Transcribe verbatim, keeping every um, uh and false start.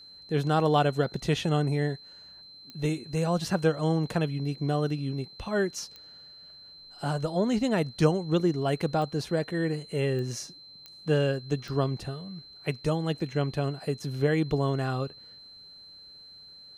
There's not a lot of repetition on here. They they all just have their own kind of unique melody, unique parts. Uh, the only thing I don't really like about this record is the the drum tone. I don't like the drum tone. It's very blown out.